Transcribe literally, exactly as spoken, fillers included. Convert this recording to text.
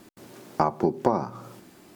Από πά;